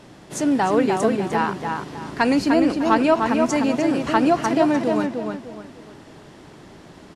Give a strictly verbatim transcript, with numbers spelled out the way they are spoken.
쯤 나올 예정입니다. 강릉시는 광역, 방제기 등 방역 촬영을 동원